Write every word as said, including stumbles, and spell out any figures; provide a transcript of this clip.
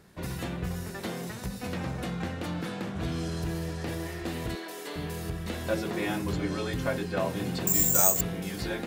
As a band was we really tried to delve into new styles of music.